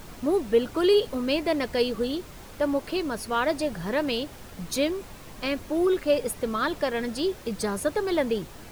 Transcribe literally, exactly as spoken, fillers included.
मूं बिल्कुल ई उमेद न कई हुई त मूंखे मसवाड़ जे घर में जिम ऐं पूल खे इस्तेमाल करण जी इजाज़त मिलंदी।